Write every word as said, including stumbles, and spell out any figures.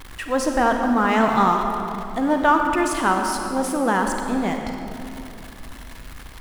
which was about a mile off, and the doctor's house was the last in it.